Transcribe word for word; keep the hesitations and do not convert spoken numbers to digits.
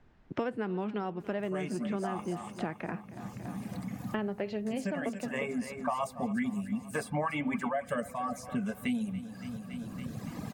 Povedz nám možno, alebo preved nás, čo nás dnes čaká. Áno, takže v dnešnom podcaste... Today's gospel reading, this morning we direct our thoughts to the theme.